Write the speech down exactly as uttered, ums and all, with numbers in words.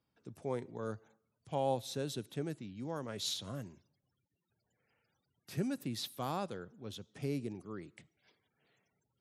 the point where Paul says of Timothy, you are my son. Timothy's father was a pagan Greek.